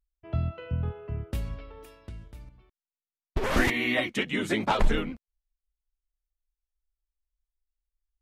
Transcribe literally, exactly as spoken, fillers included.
Created using Powtoon.